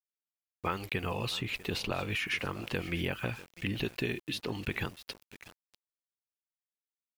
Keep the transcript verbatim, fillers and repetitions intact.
Wann genau sich der slawische Stamm der Mährer bildete, ist unbekannt.